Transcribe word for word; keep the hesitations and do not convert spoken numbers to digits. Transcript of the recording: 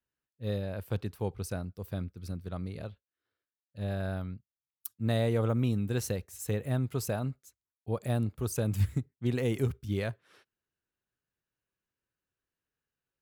Eh, fyrtiotvå procent och femtio procent vill ha mer. Eh, nej, jag vill ha mindre sex, säger en procent. Och en procent vill ej uppge.